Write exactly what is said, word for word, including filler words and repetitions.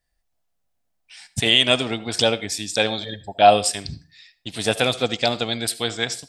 Sí, no te preocupes, claro que sí, estaremos bien enfocados en... Y pues ya estaremos platicando también después de esto